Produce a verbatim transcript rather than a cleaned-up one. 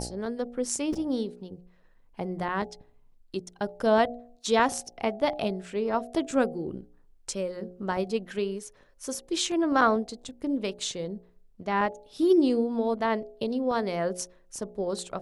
Watson on the preceding evening, and that it occurred just at the entry of the dragoon, till, by degrees, suspicion amounted to conviction that he knew more than anyone else supposed of